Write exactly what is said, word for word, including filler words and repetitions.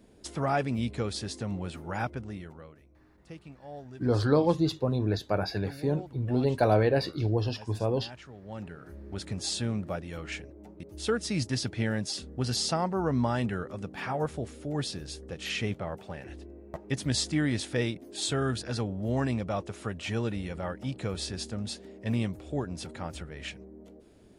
thriving ecosystem was rapidly eroding. Los logos disponibles para selección incluyen calaveras y huesos cruzados. Circe's disappearance was a somber reminder of the powerful forces that shape our planet. Its mysterious fate serves as a warning about the fragility of our ecosystems and the importance of conservation.